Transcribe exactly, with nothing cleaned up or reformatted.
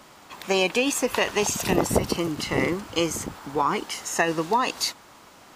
The adhesive that this is going to sit into is white, so the white